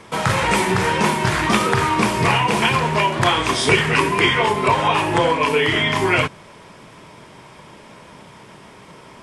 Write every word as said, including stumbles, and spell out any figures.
Sleeping, he don't know I'm gonna leave.